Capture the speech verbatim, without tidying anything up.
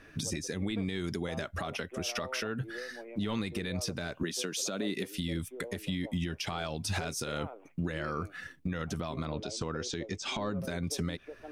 disease. And we knew the way that project was structured, you only get into that research study if you've if you your child has a rare neurodevelopmental disorder. So it's hard then to make